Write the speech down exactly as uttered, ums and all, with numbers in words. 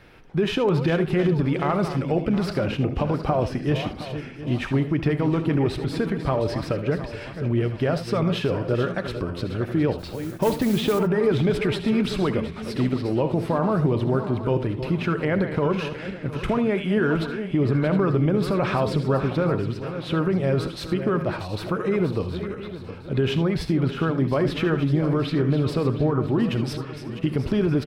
This show is dedicated to the honest and open discussion of public policy issues. Each week we take a look into a specific policy subject, and we have guests on the show that are experts in their fields. Hosting the show today is Mister Steve Swigum. Steve is a local farmer who has worked as both a teacher and a coach, and for twenty-eight years he was a member of the Minnesota House of Representatives, serving as Speaker of the House for eight of those years. Additionally, Steve is currently Vice Chair of the University of Minnesota Board of Regents. He completed his